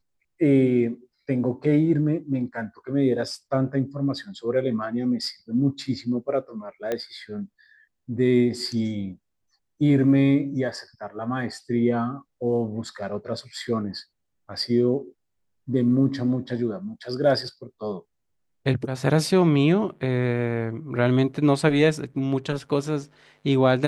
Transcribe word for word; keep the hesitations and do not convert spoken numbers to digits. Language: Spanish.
Eh, tengo que irme, me encantó que me dieras tanta información sobre Alemania, me sirve muchísimo para tomar la decisión de si irme y aceptar la maestría o buscar otras opciones. Ha sido de mucha, mucha ayuda. Muchas gracias por todo. El placer ha sido mío. Eh, realmente no sabía es- muchas cosas igual